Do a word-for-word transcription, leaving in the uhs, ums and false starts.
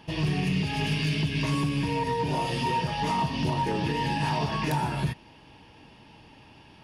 One with a problem, wondering how I got